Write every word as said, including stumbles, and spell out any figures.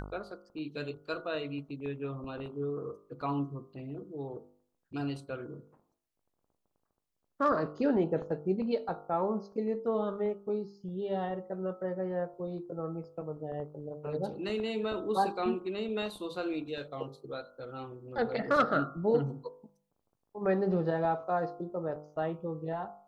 कर सकती कर कर पाएगी कि जो जो हमारे जो अकाउंट होते हैं वो मैनेज कर लो। हाँ, क्यों नहीं कर सकती। देखिए, अकाउंट्स के लिए तो हमें कोई सीए हायर करना पड़ेगा या कोई इकोनॉमिक्स का बंदा हायर करना पड़ेगा। अच्छा, नहीं नहीं, मैं उस बाकी अकाउंट की नहीं, मैं सोशल मीडिया अकाउंट्स की बात कर रहा हूँ, ओके, मतलब हाँ जैसे हाँ, इन- वो हम्म, वो मैनेज हो जाएगा। आपका स्कूल का वेबसाइट हो गया,